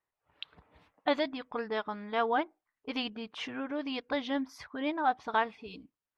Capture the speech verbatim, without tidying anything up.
Ad d-yeqqel diɣen lawan ideg d-yettecrurud yiṭij am tsekrin ɣef tɣaltin.